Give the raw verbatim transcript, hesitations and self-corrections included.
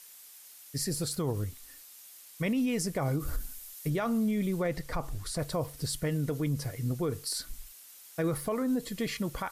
This is the story. Many years ago, a young newlywed couple set off to spend the winter in the woods. They were following the traditional pattern